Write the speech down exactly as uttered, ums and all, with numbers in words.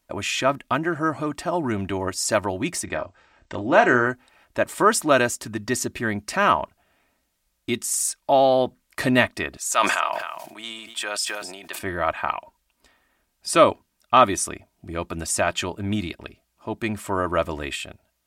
that was shoved under her hotel room door several weeks ago. The letter that first led us to the disappearing town. It's all connected somehow. somehow. We just, just need to figure out how. So, obviously, we open the satchel immediately, hoping for a revelation.